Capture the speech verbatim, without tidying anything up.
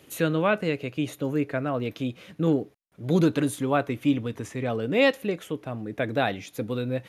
функціонувати як якийсь новий канал, який, ну, буде транслювати фільми та серіали Нетфліксу там і так далі, що це буде не